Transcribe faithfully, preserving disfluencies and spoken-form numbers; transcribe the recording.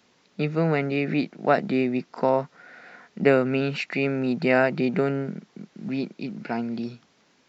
even when they read what they recall the mainstream media they don't read IT blindly